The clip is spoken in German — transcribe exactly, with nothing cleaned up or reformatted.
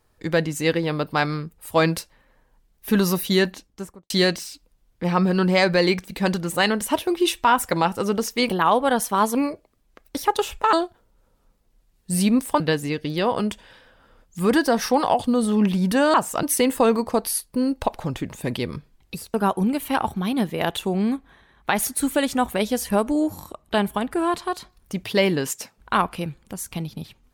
über die Serie mit meinem Freund philosophiert, diskutiert. Wir haben hin und her überlegt, wie könnte das sein. Und es hat irgendwie Spaß gemacht. Also deswegen, ich glaube, das war so ein, ich hatte Spaß. Sieben von der Serie und würde da schon auch eine solide, an zehn vollgekotzten Popcorn-Tüten vergeben. Ich sogar ungefähr auch meine Wertung. Weißt du zufällig noch, welches Hörbuch dein Freund gehört hat? Die Playlist. Ah, okay. Das kenne ich nicht.